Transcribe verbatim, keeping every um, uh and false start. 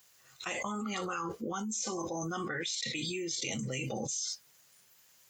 I only allow one-syllable numbers to be used in labels.